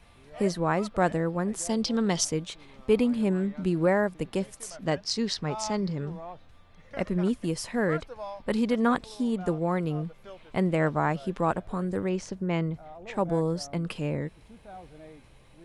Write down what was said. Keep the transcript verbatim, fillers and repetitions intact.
His wise brother once sent him a message, bidding him beware of the gifts that Zeus might send him. Epimetheus heard, but he did not heed the warning, and thereby he brought upon the race of men troubles and cares.